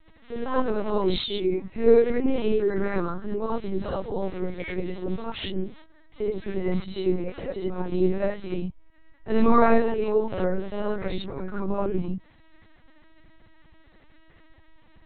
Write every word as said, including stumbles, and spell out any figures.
Lavavoishi, Hurnairama, and was himself author of the criticism options, is presented to the accepted by the university, and the morality author of the celebration of Kaboni.